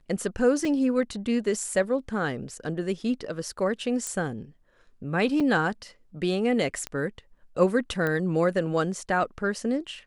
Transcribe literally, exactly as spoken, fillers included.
And supposing he were to do this several times under the heat of a scorching sun, might he not, being an expert, overturn more than one stout personage?